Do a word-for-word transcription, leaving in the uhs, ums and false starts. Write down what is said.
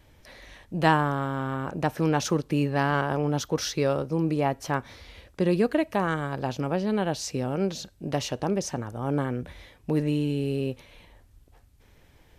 de, de fer una sortida, una excursió, d'un viatge. Però jo crec que les noves generacions d'això també se n'adonen. Vull dir,